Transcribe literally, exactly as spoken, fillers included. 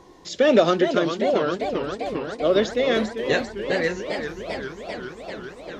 Spend a hundred times more. Oh, there's Dan. Yep, there is.